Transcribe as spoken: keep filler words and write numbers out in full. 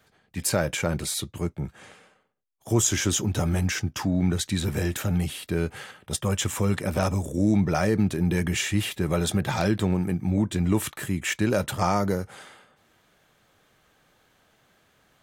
Die Zeit scheint es zu drücken. Russisches Untermenschentum, das diese Welt vernichte, das deutsche Volk erwerbe Ruhm bleibend in der Geschichte, weil es mit Haltung und mit Mut den Luftkrieg still ertrage.